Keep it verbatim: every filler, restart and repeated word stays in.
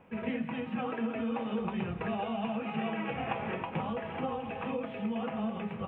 Bizi canını yakacağım.